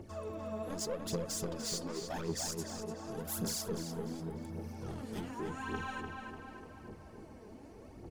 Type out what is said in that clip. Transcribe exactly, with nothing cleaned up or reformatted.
As objects that are slow-paced and for slow.